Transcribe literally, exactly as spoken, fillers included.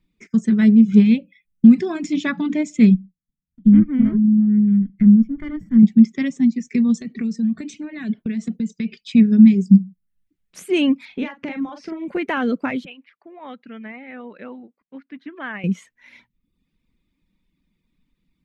que você vai viver muito antes de acontecer. Então, uhum. é muito interessante, muito interessante isso que você trouxe. Eu nunca tinha olhado por essa perspectiva mesmo. Sim, e até mostra um cuidado com a gente e com o outro, né? Eu, eu curto demais.